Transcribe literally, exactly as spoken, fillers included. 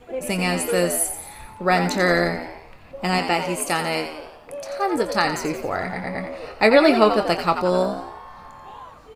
Sing as this renter, and I bet he's done it tons of times before. I really hope that the couple